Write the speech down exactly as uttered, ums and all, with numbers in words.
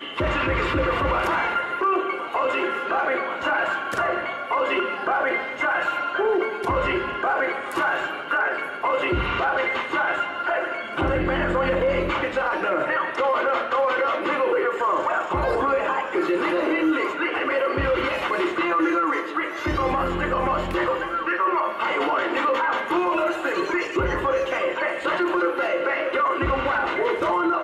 Looking for the cash, searching for the bag, bag. Young nigga wild, throwing up.